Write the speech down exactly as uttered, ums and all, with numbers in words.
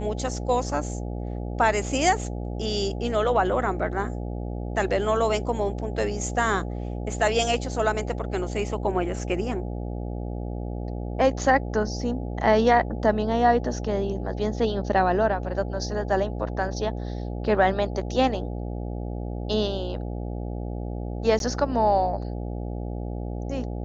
muchas cosas parecidas y, y no lo valoran, ¿verdad? Tal vez no lo ven como un punto de vista, está bien hecho solamente porque no se hizo como ellas querían. Exacto, sí. Hay, a- también hay hábitos que di- más bien se infravaloran, ¿verdad? No se les da la importancia que realmente tienen. Y, y eso es como, sí,